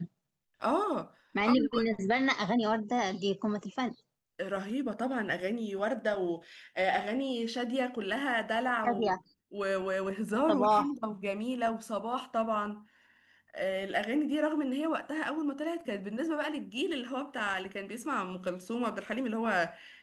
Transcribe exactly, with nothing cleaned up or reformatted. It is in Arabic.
اه. مع اه. ان بالنسبة لنا اغاني وردة دي قمة الفن. رهيبة طبعا، أغاني وردة وأغاني شادية كلها دلع و... شادية، و... و... وهزار صباح. وحلوة وجميلة، وصباح طبعا. آه، الأغاني دي رغم إن هي وقتها أول ما طلعت كانت بالنسبة بقى للجيل اللي هو بتاع اللي كان بيسمع أم كلثوم وعبد الحليم، اللي هو